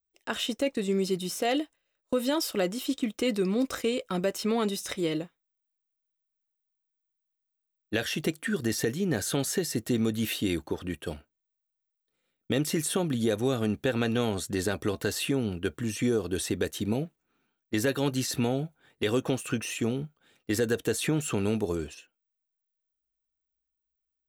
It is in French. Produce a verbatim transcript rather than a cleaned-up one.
architecte du musée du sel, revient sur la difficulté de montrer un bâtiment industriel. L'architecture des salines a sans cesse été modifiée au cours du temps. Même s'il semble y avoir une permanence des implantations de plusieurs de ces bâtiments, les agrandissements, les reconstructions, les adaptations sont nombreuses.